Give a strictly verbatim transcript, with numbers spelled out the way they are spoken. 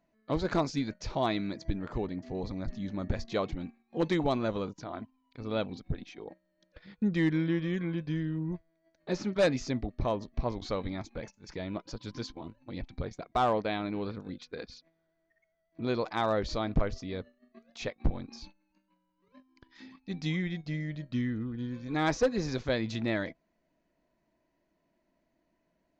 I also can't see the time it's been recording for, so I'm going to have to use my best judgment. Or do one level at a time, because the levels are pretty short. Doodle-doo-doo-doo-doo. There's some fairly simple puzzle solving aspects to this game, such as this one, where you have to place that barrel down in order to reach this. Little arrow signpost to your checkpoints. Now I said this is a fairly generic